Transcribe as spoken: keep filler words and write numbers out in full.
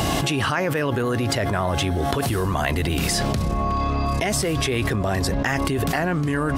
High availability technology will put your mind at ease. S H A combines an active and a mirrored